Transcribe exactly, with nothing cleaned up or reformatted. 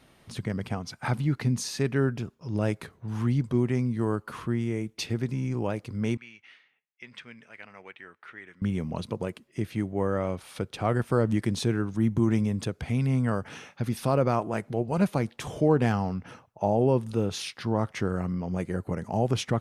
Instagram accounts. Have you considered like rebooting your creativity, like maybe into an, like, I don't know what your creative medium was, but like if you were a photographer, have you considered rebooting into painting, or have you thought about like, well, what if I tore down all of the structure, I'm, I'm like air quoting, all the structure